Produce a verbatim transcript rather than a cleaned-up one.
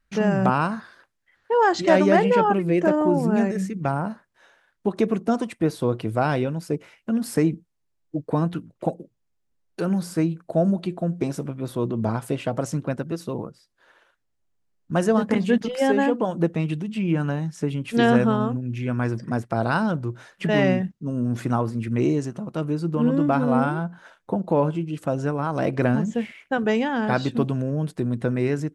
de um bar, Eu acho e que era o aí a gente melhor, aproveita a então, cozinha uai. desse bar, porque pro tanto de pessoa que vai, eu não sei, eu não sei o quanto, co- eu não sei como que compensa para a pessoa do bar fechar para cinquenta pessoas. Mas eu Depende do acredito que dia, seja né? bom, depende do dia, né? Se a gente fizer num, Aham, num dia mais, mais parado, tipo num, é. num finalzinho de mês e tal, talvez o dono do bar Uhum. lá concorde de fazer lá. Lá é grande, Nossa, também cabe acho. todo mundo, tem muita mesa